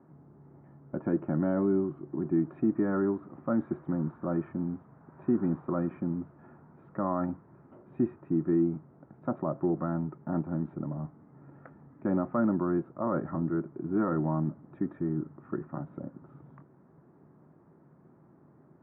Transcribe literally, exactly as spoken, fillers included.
at A K M Aerials, we do T V aerials, phone system installations, T V installations, Sky, C C T V, satellite broadband and home cinema. Again, our phone number is oh eight hundred, oh one, two two three five six.